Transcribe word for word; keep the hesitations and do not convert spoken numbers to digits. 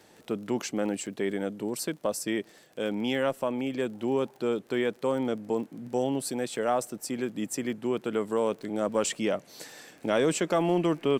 të dukshme në qytetin e Durrësit, pasi mira familje duhet të, të jetojnë me bon, bonusin e qeras të cilit, i cili duhet të lëvrohet nga bashkia. Nga ajo që ka mundur të